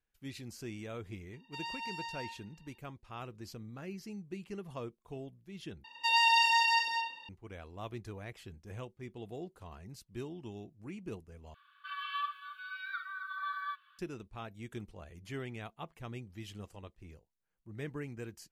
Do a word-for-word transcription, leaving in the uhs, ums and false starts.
Vision C E O here with a quick invitation to become part of this amazing beacon of hope called Vision. And put our love into action to help people of all kinds build or rebuild their lives. Consider the part you can play during our upcoming Vision-a-thon appeal, remembering that it's